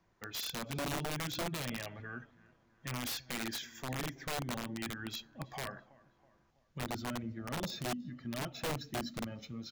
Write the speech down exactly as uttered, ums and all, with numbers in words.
are seven millimeters in diameter and are spaced forty-three millimeters apart. When designing your own seat, you cannot change these dimensions